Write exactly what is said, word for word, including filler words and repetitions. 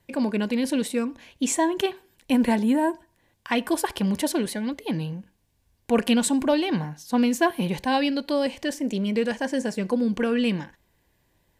como que no tienen solución. Y ¿saben qué? En realidad hay cosas que mucha solución no tienen. Porque no son problemas, son mensajes. Yo estaba viendo todo este sentimiento y toda esta sensación como un problema.